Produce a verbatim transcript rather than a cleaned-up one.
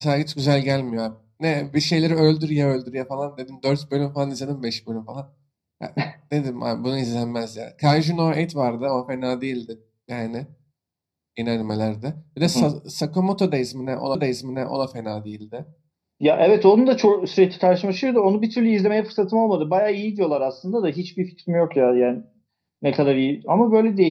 Mesela hiç güzel gelmiyor abi. Ne bir şeyleri öldür ya öldür ya falan dedim. Dört bölüm falan izledim, beş bölüm falan. Ya, dedim abi bunu izlenmez ya. Kaiju no sekiz vardı, o fena değildi yani yeni animelerde. Bir de Hı. Sa- Sakamoto Days mi ne? O da Days mi ne? O da fena değildi. Ya evet, onun da çok sürekli tartışmışıyor da onu bir türlü izlemeye fırsatım olmadı. Bayağı iyi diyorlar aslında da hiçbir fikrim yok ya yani ne kadar iyi. Ama böyle değil.